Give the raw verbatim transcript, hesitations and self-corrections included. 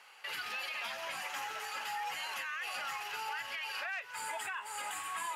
Hei, buka!